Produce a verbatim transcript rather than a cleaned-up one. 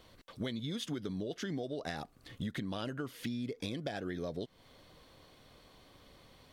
When used with the Moultrie mobile app, you can monitor feed and battery levels,